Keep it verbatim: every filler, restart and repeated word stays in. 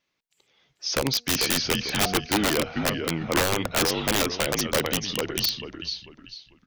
Some species of Tabebuia have been grown as honey plants by beekeepers.